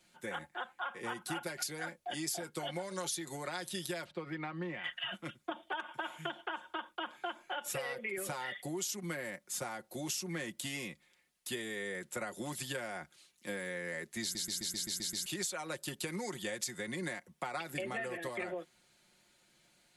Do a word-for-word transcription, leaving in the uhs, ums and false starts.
Ε, κοίταξε, είσαι το μόνο σιγουράκι για αυτοδυναμία. θα, θα, ακούσουμε, θα ακούσουμε εκεί και τραγούδια ε, της δυσχής, αλλά και καινούρια, έτσι δεν είναι? Παράδειγμα ε, λέω τώρα.